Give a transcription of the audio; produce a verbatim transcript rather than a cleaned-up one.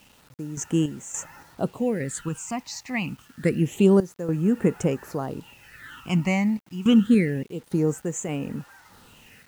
these geese, a chorus with such strength that you feel as though you could take flight. And then, even here, it feels the same.